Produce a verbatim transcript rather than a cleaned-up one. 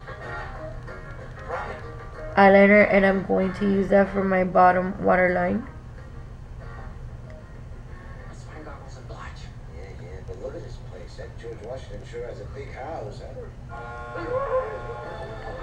eyeliner, and I'm going to use that for my bottom waterline. Let's find goggles and blush. Yeah, yeah, but look at this place. That George Washington sure has a big house, huh?